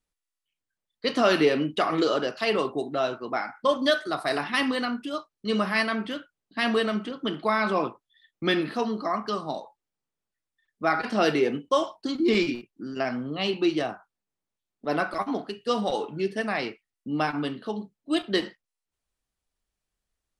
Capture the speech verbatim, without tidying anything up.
Cái thời điểm chọn lựa để thay đổi cuộc đời của bạn tốt nhất là phải là hai mươi năm trước. Nhưng mà hai năm trước, hai mươi năm trước mình qua rồi, mình không có cơ hội. Và cái thời điểm tốt thứ nhì là ngay bây giờ. Và nó có một cái cơ hội như thế này mà mình không quyết định